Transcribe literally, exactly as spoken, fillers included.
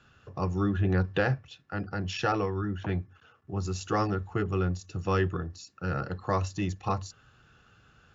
of routing at depth, and, and shallow routing was a strong equivalent to vibrance uh, across these pots.